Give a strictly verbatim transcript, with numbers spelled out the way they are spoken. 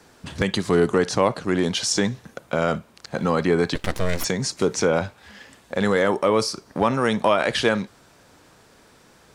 Thank you for your great talk. Really interesting. Uh, had no idea that you prepare things, but uh, anyway, I, I was wondering. Oh, actually, I'm.